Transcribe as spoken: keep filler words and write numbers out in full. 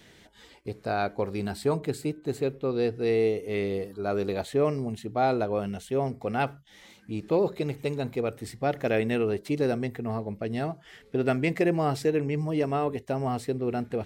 esta coordinación que existe, ¿cierto?, desde eh, la delegación municipal, la gobernación, CONAF, y todos quienes tengan que participar, Carabineros de Chile también que nos ha acompañado, pero también queremos hacer el mismo llamado que estamos haciendo durante